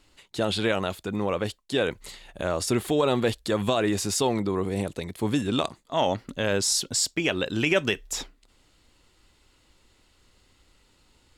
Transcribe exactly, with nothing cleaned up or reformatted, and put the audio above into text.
kanske redan efter några veckor. Så du får en vecka varje säsong då du helt enkelt får vila. Ja, eh, spelledigt.